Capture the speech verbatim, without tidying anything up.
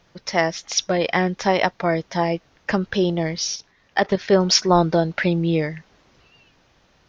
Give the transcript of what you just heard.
Protests by anti-apartheid campaigners at the film's London premiere.